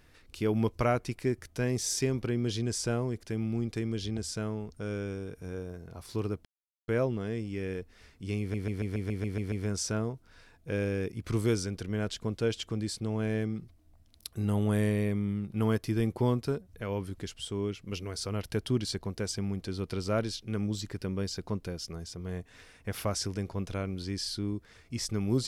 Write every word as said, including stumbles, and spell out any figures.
que é uma prática que tem sempre a imaginação e que tem muita imaginação uh, uh, à flor da pele, não é? E a, e a invenção, uh, e por vezes em determinados contextos, quando isso não é, não, é, não é tido em conta, é óbvio que as pessoas, mas não é só na arquitetura, isso acontece em muitas outras áreas, na música também isso acontece, não é? Isso também é, é fácil de encontrarmos isso, isso na música.